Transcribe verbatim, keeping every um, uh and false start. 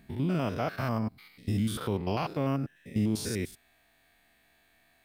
Oona dot com. Use code LOCKEDON and you'll save.